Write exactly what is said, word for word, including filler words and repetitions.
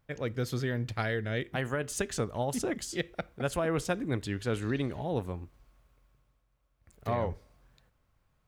Like this was your entire night? I've read six of all six. Yeah. That's why I was sending them to you, because I was reading all of them. Damn. Oh.